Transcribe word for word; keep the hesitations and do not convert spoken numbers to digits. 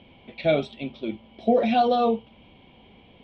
coast include Port Hello,